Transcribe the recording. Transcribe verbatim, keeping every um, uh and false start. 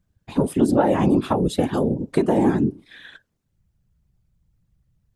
وفلوس بقى يعني محوشاها وكده يعني.